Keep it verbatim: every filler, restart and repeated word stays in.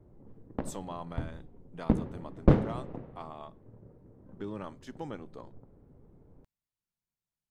co máme dát za téma tentokrát a bylo nám připomenuto,